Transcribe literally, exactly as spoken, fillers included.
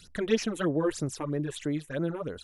Conditions are worse in some industries than in others.